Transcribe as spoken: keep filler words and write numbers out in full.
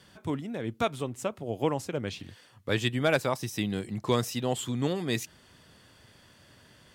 Pauline n'avait pas besoin de ça pour relancer la machine. Bah, j'ai du mal à savoir si c'est une, une coïncidence ou non, mais